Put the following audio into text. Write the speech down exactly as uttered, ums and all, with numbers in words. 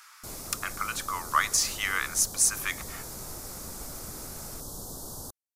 and political rights here in specific.